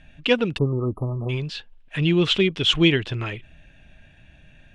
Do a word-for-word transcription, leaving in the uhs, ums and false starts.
Give them to me, Lieutenant Haines, and you will sleep the sweeter tonight.